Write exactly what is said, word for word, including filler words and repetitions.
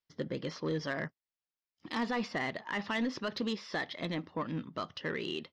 The Biggest Loser. As I said, I find this book to be such an important book to read.